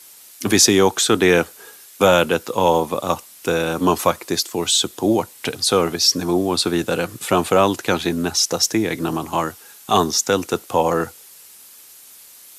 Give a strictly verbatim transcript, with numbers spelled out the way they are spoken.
Vi ser också det värdet av att eh, man faktiskt får support, servicenivå och så vidare. Framförallt kanske i nästa steg när man har anställt ett par